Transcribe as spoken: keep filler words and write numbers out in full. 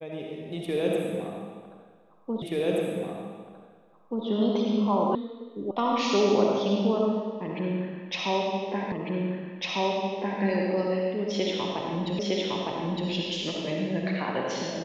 你你觉得怎么样？我你觉得怎么样？我觉得挺好的。我当时我听过，反正超大，反正超大概有个六七场，反正就七场，反正就是值回那个卡的钱。